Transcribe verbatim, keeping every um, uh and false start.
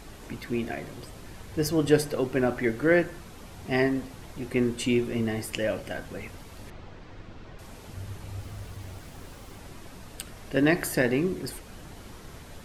between items. This will just open up your grid and you can achieve a nice layout that way. The next setting is